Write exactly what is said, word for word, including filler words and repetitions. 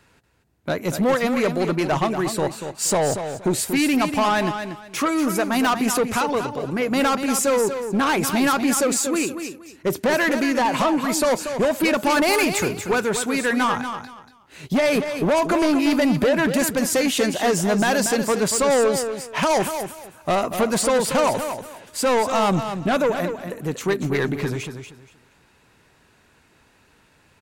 Right? It's, right. More, it's enviable more enviable to be the hungry soul, soul, soul who's feeding, feeding upon, upon truths that may not be so palatable, may, may not be so nice, may not be so sweet. It's better to be that hungry soul. You'll feed upon any truth, whether sweet or not. Yea, welcoming even bitter dispensations as the medicine for the soul's health, uh, for the soul's health. So, um, another one, that's written weird because there's